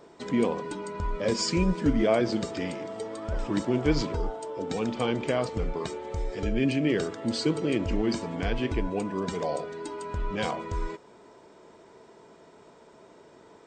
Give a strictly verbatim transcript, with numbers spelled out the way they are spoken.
Beyond, as seen through the eyes of Dave, a frequent visitor, a one-time cast member, and an engineer who simply enjoys the magic and wonder of it all. Now,